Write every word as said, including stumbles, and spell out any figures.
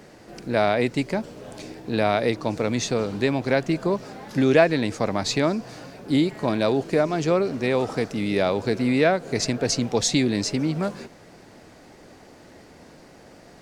La ética, la, el compromiso democrático, plural en la información y con la búsqueda mayor de objetividad. Objetividad que siempre es imposible en sí misma.